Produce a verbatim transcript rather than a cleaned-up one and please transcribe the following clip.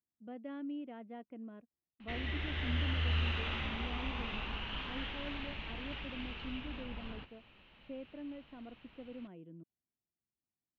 ബദാമി രാജാക്കന്മാർ വൈദിക ഹിന്ദുമതത്തിന്റെ അനുയായികളും ഐഹോളിലെ അറിയപ്പെടുന്ന ഹിന്ദു ദൈവങ്ങൾക്ക് ക്ഷേത്രങ്ങൾ സമർപ്പിച്ചവരുമായിരുന്നു.